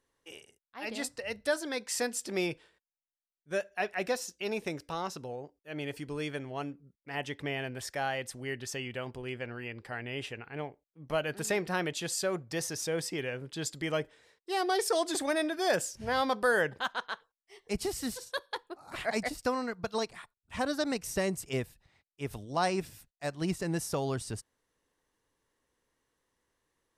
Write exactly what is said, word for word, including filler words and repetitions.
I, I just, it doesn't make sense to me. The, I, I guess anything's possible. I mean, if you believe in one magic man in the sky, it's weird to say you don't believe in reincarnation. I don't, but at the same time, it's just so disassociative just to be like, yeah, my soul just went into this. Now I'm a bird. It just is, I just don't under, but like, how does that make sense if, if life, at least in the solar system,